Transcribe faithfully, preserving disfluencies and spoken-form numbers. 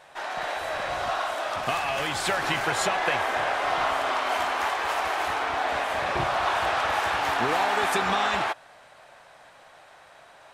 Uh-oh, he's searching for something. With all this in mind,